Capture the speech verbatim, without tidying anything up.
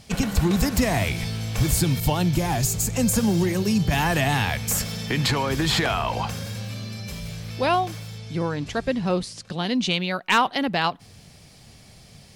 Make it through the day with some fun guests and some really bad ads. Enjoy the show. Well, your intrepid hosts, Glenn and Jamie, are out and about